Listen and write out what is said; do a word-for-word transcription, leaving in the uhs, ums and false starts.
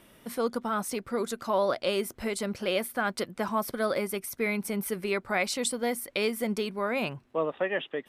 The full capacity protocol is put in place, that the hospital is experiencing severe pressure, so this is indeed worrying. Well, the figure speaks